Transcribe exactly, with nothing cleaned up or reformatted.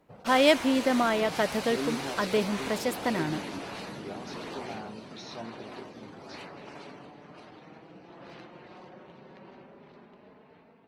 ഭയഭീതമായ കഥകൾക്കും അദ്ദേഹം പ്രശസ്തനാണ്.